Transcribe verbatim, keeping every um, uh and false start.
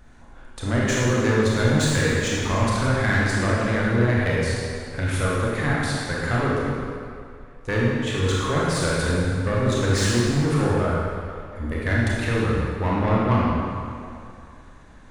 To make sure that there was no mistake, she passed her hands lightly over their heads and felt the caps that covered them. Then she was quite certain that the brothers lay sleeping before her and began to kill them one by one.